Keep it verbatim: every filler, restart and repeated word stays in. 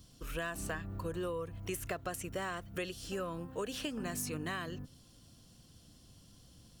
raza, color, discapacidad, religión, origen nacional,